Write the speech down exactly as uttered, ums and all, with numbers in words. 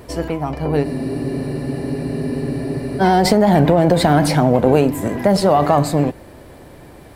是非常特惠的。呃，现在很多人都想要抢我的位置，但是我要告诉你，